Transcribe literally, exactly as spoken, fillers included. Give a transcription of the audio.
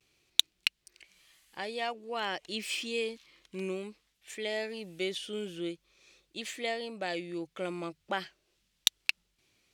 Ayawa ifie num fleuri besunzue ifleuri bayo klamakpa.